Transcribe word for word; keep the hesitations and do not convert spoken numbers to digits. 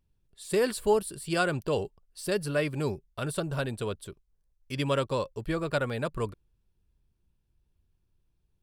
Sales force CRM తో Sage live ను అనుసంధానించవచ్చు, ఇది మరొక ఉపయోగకరమైన ప్రోగ్రామ్.